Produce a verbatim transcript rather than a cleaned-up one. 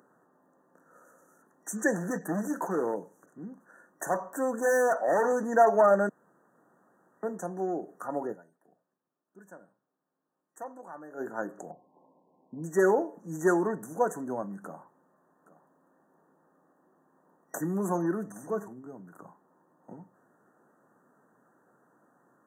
진짜 이게 되게 커요. 응? 저쪽에 어른이라고 하는 건 전부 감옥에 가 있고, 그렇잖아요. 전부 감옥에 가 있고, 이재호? 이재호를 누가 존경합니까? 김무성이를 누가 존경합니까? 어?